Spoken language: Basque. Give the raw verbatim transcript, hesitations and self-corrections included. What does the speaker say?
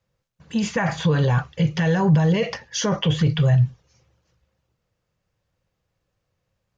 Bi zarzuela eta lau ballet sortu zituen.